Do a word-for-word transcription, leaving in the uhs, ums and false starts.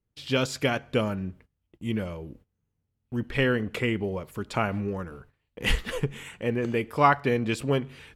just got done, you know, repairing cable for Time Warner. And then they clocked in, just went,